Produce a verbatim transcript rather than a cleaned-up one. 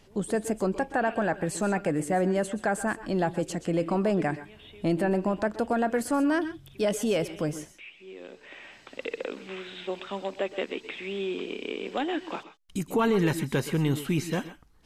Usted se contactará con la persona que desea venir a su casa en la fecha que le convenga. Entran en contacto con la persona y así es, pues. ¿Y cuál es la situación en Suiza?